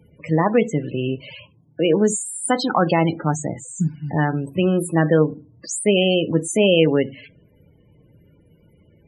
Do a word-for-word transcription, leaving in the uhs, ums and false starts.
collaboratively, it was such an organic process. Mm-hmm. Um, things Nabil say would say would